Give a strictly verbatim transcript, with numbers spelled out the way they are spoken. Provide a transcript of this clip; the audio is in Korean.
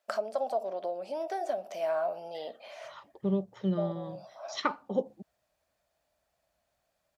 감정적으로 너무 힘든 상태야, 언니. 그렇구나. 어, 사, 어,